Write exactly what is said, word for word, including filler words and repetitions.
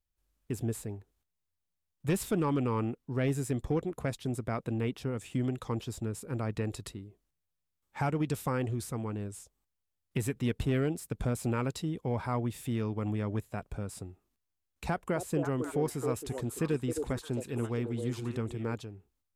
is missing. This phenomenon raises important questions about the nature of human consciousness and identity. How do we define who someone is? Is it the appearance, the personality, or how we feel when we are with that person? Capgras syndrome forces us to consider these questions in a way we usually don't imagine.